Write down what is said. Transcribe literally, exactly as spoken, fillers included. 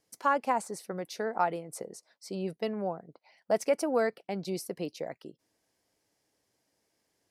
This podcast is for mature audiences, so you've been warned. Let's get to work and juice the patriarchy.